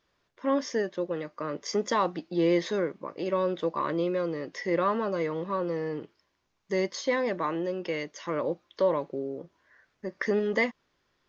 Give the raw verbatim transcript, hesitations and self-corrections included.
프랑스 쪽은 약간 진짜 미 예술 막 이런 쪽 아니면은 드라마나 영화는 내 취향에 맞는 게 잘 없더라고. 그 근데